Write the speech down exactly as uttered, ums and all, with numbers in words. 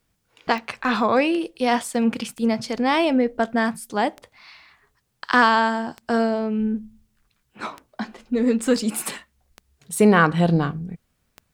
Tak ahoj, já jsem Kristýna Černá, je mi patnáct let a um, no a teď nevím, co říct. Jsi nádherná.